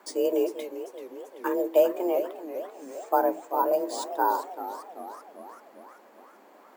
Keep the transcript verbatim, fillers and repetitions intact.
seen it and taken it for a falling star.